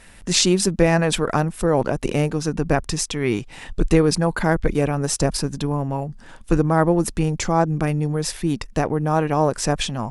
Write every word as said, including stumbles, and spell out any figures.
The sheaves of banners were unfurled at the angles of the baptistery, but there was no carpet yet on the steps of the Duomo, for the marble was being trodden by numerous feet that were not at all exceptional.